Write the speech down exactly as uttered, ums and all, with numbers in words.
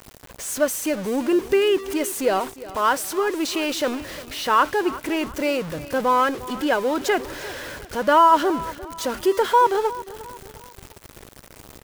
स्वस्य Google pay इत्यस्य password विशेषं शाकविक्रेत्रे दत्तवान् इति अवोचत् तदा अहं चकितः अभवम्।